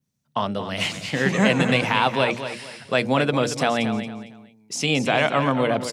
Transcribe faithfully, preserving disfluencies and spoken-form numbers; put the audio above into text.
on the lanyard, and then they have like like one of the most telling scenes. I don't remember what episode